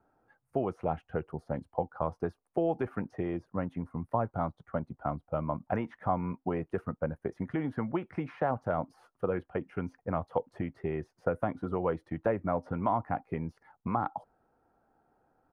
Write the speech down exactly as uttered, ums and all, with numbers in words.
forward slash Total Saints podcast. There's four different tiers ranging from five pounds to twenty pounds per month, and each come with different benefits, including some weekly shout outs for those patrons in our top two tiers. So thanks as always to Dave Melton, Mark Atkins, Matt